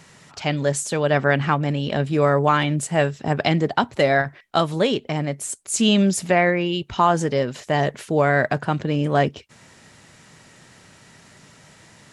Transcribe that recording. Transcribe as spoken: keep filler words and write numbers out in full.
ten lists or whatever, and how many of your wines have, have ended up there of late. And it seems very positive that for a company like